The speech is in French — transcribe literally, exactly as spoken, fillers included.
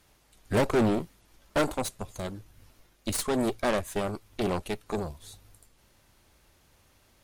L'inconnu, intransportable, est soigné à la ferme et l'enquête commence.